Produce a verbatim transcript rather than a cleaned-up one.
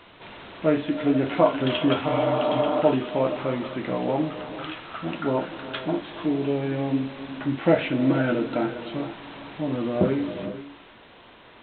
basically your couplers, your polypipe hose to go on. Well, that's called a um, compression male adapter, one of those.